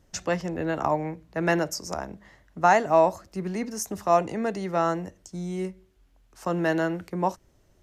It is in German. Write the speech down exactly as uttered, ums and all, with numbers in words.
ansprechend in den Augen der Männer zu sein. Weil auch die beliebtesten Frauen immer die waren, die von Männern gemocht